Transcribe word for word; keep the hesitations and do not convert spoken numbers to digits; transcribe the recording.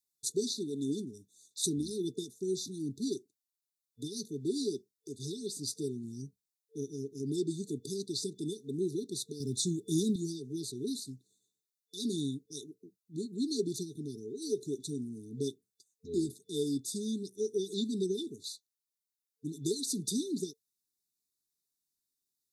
especially with New England. So now with that first round pick, God forbid if Harrison's still around, or, or, or maybe you can package something up to move up a spot or two, and you have Russell Wilson. I mean, we, we may be talking about a real quick turnaround, but yeah. if a team, or, or even the Raiders, there's some teams that